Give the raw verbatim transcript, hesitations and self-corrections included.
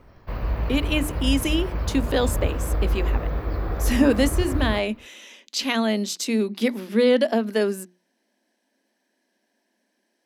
It is easy to fill space if you have it. So this is my challenge to get rid of those